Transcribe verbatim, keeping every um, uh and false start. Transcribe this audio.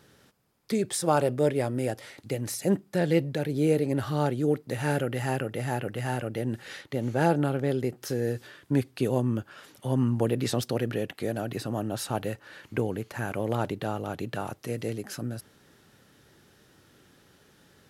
Typsvaret börjar med att den centerledda regeringen har gjort det här och det här och det här och det här och den, den värnar väldigt mycket om, om både de som står i brödköerna och de som annars har det dåligt här och ladida, ladida. Det, det är liksom